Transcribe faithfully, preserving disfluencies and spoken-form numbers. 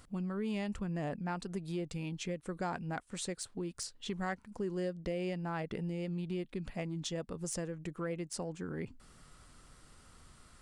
When Marie Antoinette mounted the guillotine, she had forgotten that for six weeks she practically lived day and night in the immediate companionship of a set of degraded soldiery.